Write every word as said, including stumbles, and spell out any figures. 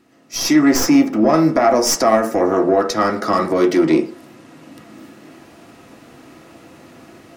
She received one battle star for her wartime convoy duty.